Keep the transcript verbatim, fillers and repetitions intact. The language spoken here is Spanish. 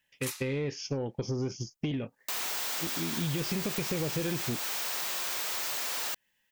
G T S o cosas de ese estilo. Y, y, y yo siento que ese va a ser el futuro.